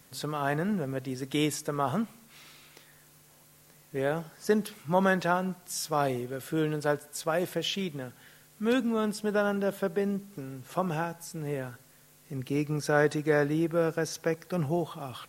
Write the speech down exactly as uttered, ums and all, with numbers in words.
Zum einen, wenn wir diese Geste machen, wir sind momentan zwei, wir fühlen uns als zwei verschiedene. Mögen wir uns miteinander verbinden, vom Herzen her, in gegenseitiger Liebe, Respekt und Hochachtung.